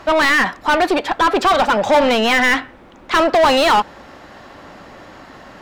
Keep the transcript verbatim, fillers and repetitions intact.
ต้องไหมอะความรับผิดชอบต่อสังคมอะไรเงี้ยฮะทำตัวอย่างนี้เหรอ